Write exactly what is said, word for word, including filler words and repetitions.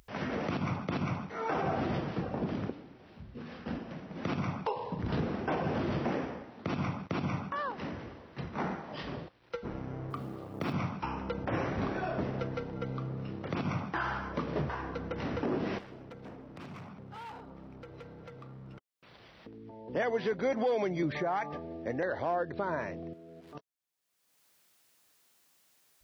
That was a good woman you shot, and they're hard to find.